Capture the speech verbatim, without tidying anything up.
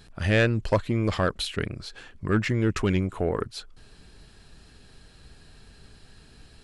a hand plucking the harp strings, merging their twinning chords.